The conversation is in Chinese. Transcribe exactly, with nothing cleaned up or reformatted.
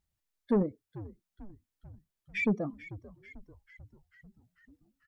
对，是的，是的，是的，是的，是的。